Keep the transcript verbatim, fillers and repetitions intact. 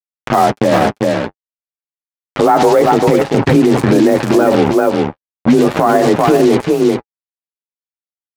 Podcast. Collaboration takes competing to the next level. Level. Unifying and tuning.